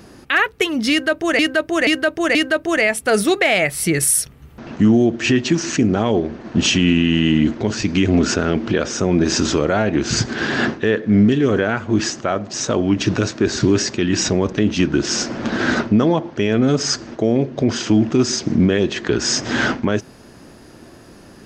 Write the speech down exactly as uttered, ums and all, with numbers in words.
atendida por, por, por, por estas U B Ss. E o objetivo final de conseguirmos a ampliação desses horários é melhorar o estado de saúde das pessoas que ali são atendidas. Não apenas com consultas médicas, mas